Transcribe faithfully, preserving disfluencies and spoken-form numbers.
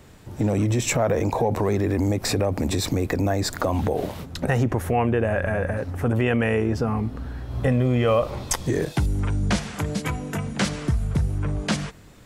You know, you just try to incorporate it and mix it up and just make a nice gumbo. And he performed it at, at, at, for the V M As um, in New York. Yeah.